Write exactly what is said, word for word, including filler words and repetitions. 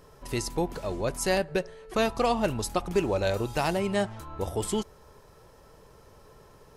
فيسبوك أو واتساب فيقرأها المستقبل ولا يرد علينا، وخصوصا